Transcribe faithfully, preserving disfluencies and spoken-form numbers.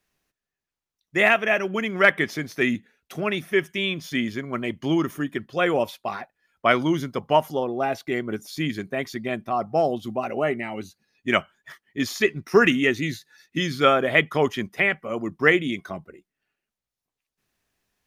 They haven't had a winning record since the twenty fifteen season when they blew the freaking playoff spot by losing to Buffalo the last game of the season. Thanks again, Todd Bowles, who, by the way, now is, you know, is sitting pretty as he's he's uh, the head coach in Tampa with Brady and company.